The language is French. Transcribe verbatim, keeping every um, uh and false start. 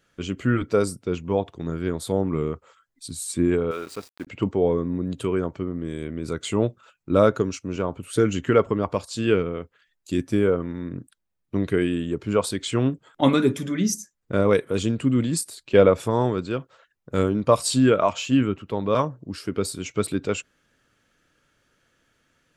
J'ai plus le task dashboard qu'on avait ensemble, heu, c'est c'est, heu, ça c'était plutôt pour, heu, monitorer un peu mes mes actions. Là, comme je me gère un peu tout seul, j'ai que la première partie, heu, qui était, hem, donc heu, il y a plusieurs sections. En mode to do list? Heu, ouais, bah, j'ai une to do list qui est à la fin, on va dire, heu, une partie archive tout en bas où je fais passer je passe les tâches